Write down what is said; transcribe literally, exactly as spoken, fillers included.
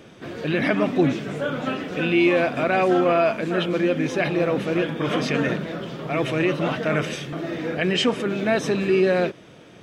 اللي نحب نقول اللي راهو النجم الرياضي الساحلي راهو فريق بروفيسيونيل، راهو فريق محترف. يعني نشوف الناس اللي